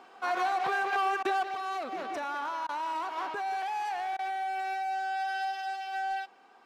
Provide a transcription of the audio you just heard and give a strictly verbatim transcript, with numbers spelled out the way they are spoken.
रब मुझे पहुंचा